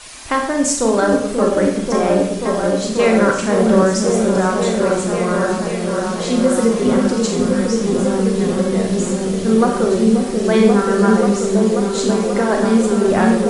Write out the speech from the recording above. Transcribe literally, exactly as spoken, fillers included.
Catherine stole out before break of day. She dared not try the doors as the dog should raise an alarm. She visited the empty chambers and examined the windows, and luckily, laying on her mother's, she got easily out of